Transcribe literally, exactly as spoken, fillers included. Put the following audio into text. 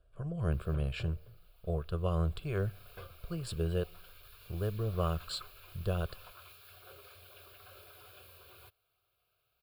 For more information, or to volunteer, please visit LibriVox dot